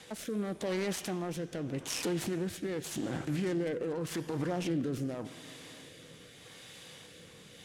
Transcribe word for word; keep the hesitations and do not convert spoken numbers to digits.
No to jest, to może to być. To jest niebezpieczne. Wiele osób obrażeń doznało.